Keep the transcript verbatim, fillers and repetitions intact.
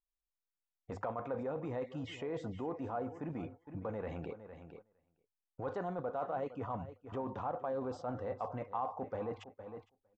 इसका मतलब यह भी है कि शेष दो तिहाई फिर भी बने रहेंगे। वचन हमें बताता है कि हम जो उद्धार पाए हुए संत हैं अपने आप को पहले पहले